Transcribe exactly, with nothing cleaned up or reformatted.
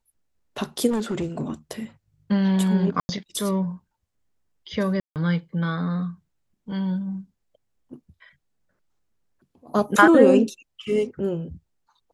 박히는 소리인 것 같아. 음, 정말 아직도 기억에 남아있구나. 음, 앞으로 나는, 여행 계획, 응.